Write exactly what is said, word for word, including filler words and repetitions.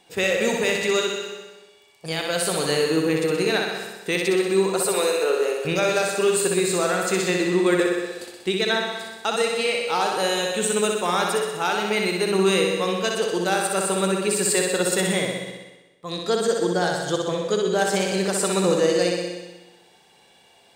View festival यहाँ पे असम हो जाएगा व्यू फेस्टिवल, ठीक है ना। फेस्टिवल व्यू असम हो जाएगा। गंगा विलास क्रूज सर्विस वाराणसी से डिब्रूगढ़, ठीक है ना। अब देखिए आज क्वेश्चन नंबर पाँच, हाल में निधन हुए पंकज उदास का संबंध किस क्षेत्र से है? पंकज उदास, जो पंकज उदास है इनका संबंध हो जाएगा